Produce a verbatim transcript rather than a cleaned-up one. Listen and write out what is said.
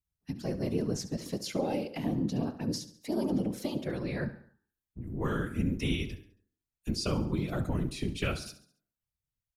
I play Lady Elizabeth Fitzroy, and uh, I was feeling a little faint earlier. You were indeed. And so we are going to just